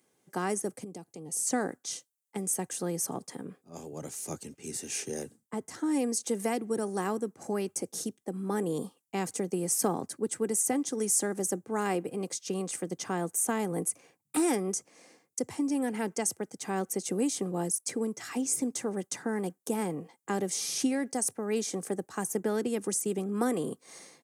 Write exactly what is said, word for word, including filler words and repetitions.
guise of conducting a search and sexually assault him. Oh, what a fucking piece of shit. At times, Javed would allow the boy to keep the money after the assault, which would essentially serve as a bribe in exchange for the child's silence and, depending on how desperate the child's situation was, to entice him to return again out of sheer desperation for the possibility of receiving money